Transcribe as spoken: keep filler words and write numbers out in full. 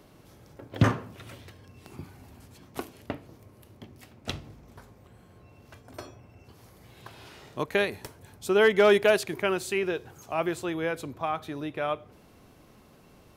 Okay, so there you go. You guys can kind of see that obviously we had some epoxy leak out